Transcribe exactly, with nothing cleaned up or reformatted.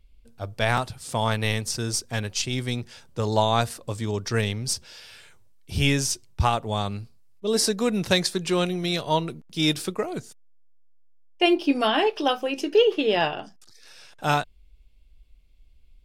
about finances and achieving the life of your dreams. Here's part one. Melissa Gooden, thanks for joining me on Geared for Growth. Thank you, Mike. Lovely to be here. Uh,